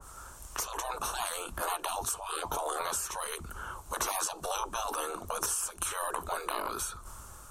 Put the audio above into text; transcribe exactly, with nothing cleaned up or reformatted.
Children play and adults walk along a street which has a blue building with secured windows.